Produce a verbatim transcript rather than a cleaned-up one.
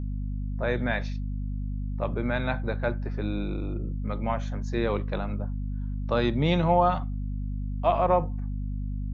طيب ماشي. طب بما انك دخلت في المجموعة الشمسية والكلام ده، طيب مين هو اقرب